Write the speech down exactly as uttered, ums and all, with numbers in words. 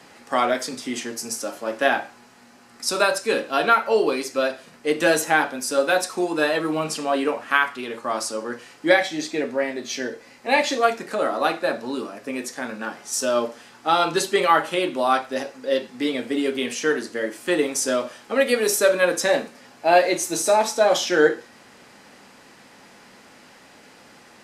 products and t-shirts and stuff like that. So that's good. Uh, not always, but it does happen. So that's cool that every once in a while you don't have to get a crossover. You actually just get a branded shirt. And I actually like the color. I like that blue. I think it's kind of nice. So um, this being Arcade Block, the, it being a video game shirt is very fitting. So I'm going to give it a seven out of ten. Uh, it's the soft style shirt.